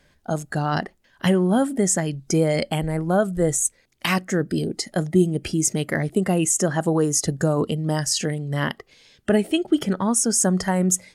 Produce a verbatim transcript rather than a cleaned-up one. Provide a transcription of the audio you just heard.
of God. I love this idea, and I love this attribute of being a peacemaker. I think I still have a ways to go in mastering that. But I think we can also sometimes